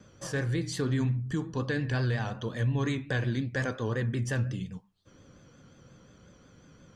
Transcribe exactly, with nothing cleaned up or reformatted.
servizio di un più potente alleato e morì per l'imperatore bizantino.